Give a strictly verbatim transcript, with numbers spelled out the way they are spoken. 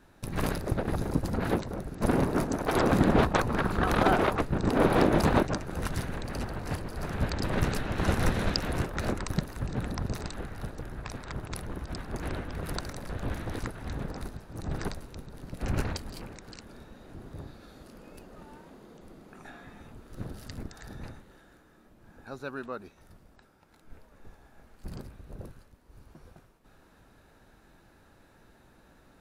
How's everybody?